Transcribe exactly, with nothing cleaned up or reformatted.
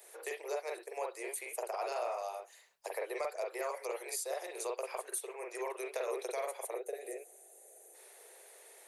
التكنو ده احنا الاتنين مودين فيه، فتعالى اكلمك قبليها واحنا رايحين الساحل نظبط حفله سولومون دي برضه. انت لو انت تعرف حفلات تانية ليه